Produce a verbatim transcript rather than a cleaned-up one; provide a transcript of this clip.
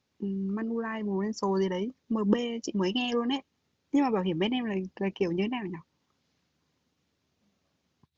Ừm, Manulife Prudential gì đấy, em bê chị mới nghe luôn ấy. Nhưng mà bảo hiểm bên em là là kiểu như thế nào nhỉ?